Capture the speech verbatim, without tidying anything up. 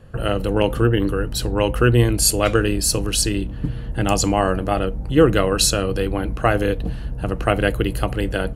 of the Royal Caribbean Group. So Royal Caribbean, Celebrity, Silversea, and Azamara. And about a year ago or so, they went private, have a private equity company that